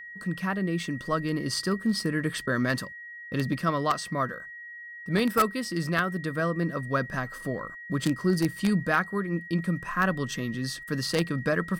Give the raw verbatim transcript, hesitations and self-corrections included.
concatenation plugin is still considered experimental. It has become a lot smarter. The main focus is now the development of Webpack four, which includes a few backward and incompatible changes for the sake of better performance